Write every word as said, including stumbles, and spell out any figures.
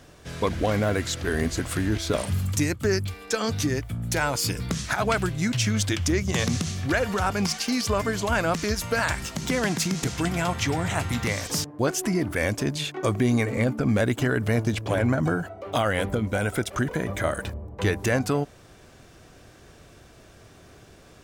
But why not experience it for yourself? Dip it, dunk it, douse it. However you choose to dig in, Red Robin's Cheese Lovers lineup is back, guaranteed to bring out your happy dance. What's the advantage of being an Anthem Medicare Advantage plan member? Our Anthem Benefits prepaid card. Get dental,